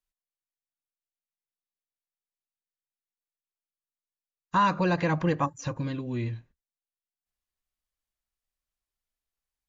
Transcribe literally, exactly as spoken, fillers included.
Ah, quella che era pure pazza come lui.